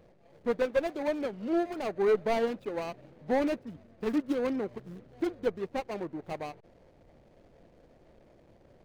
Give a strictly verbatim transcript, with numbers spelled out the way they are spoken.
to dangane da wannan mu muna goyon bayan cewa gwamnati ta rige wannan kuɗi duk da bai saba ma doka ba